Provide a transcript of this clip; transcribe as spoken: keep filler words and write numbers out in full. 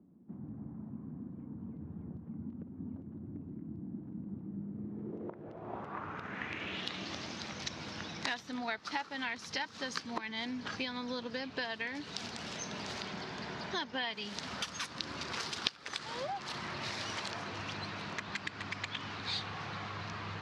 Got some more pep in our step this morning. Feeling a little bit better. Huh, buddy?